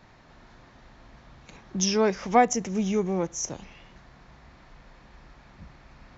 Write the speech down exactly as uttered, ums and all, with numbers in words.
джой хватит выебываться